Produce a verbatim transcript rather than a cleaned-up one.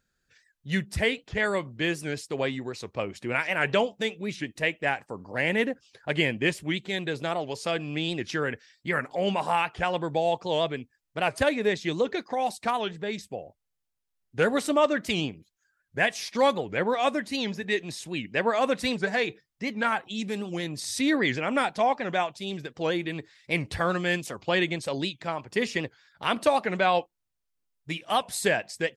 you take care of business the way you were supposed to. And I, and I don't think we should take that for granted. Again, this weekend does not all of a sudden mean that you're an, you're an Omaha caliber ball club. And, but I'll tell you this, you look across college baseball, there were some other teams that struggled. There were other teams that didn't sweep. There were other teams that, hey, did not even win series. And I'm not talking about teams that played in, in tournaments or played against elite competition. I'm talking about the upsets that